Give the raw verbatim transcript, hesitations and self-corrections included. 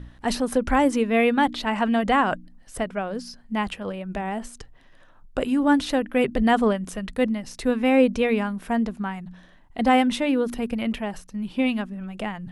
"I shall surprise you very much, I have no doubt," said Rose, naturally embarrassed. "But you once showed great benevolence and goodness to a very dear young friend of mine, and I am sure you will take an interest in hearing of him again."